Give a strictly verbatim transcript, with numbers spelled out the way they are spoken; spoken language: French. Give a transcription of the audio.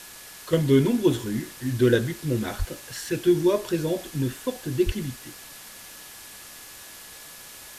Comme de nombreuses rues de la butte Montmartre, cette voie présente une forte déclivité.